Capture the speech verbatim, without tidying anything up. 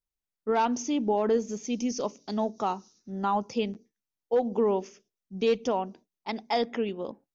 Ramsey borders the cities of Anoka, Nowthen, Oak Grove, Dayton, and Elk River.